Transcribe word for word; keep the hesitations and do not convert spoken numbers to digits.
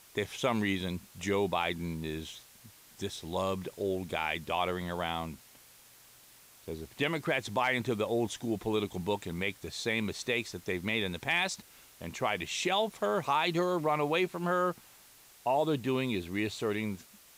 if for some reason Joe Biden is this loved old guy doddering around, says if Democrats buy into the old school political book and make the same mistakes that they've made in the past and try to shelf her, hide her, run away from her, all they're doing is reasserting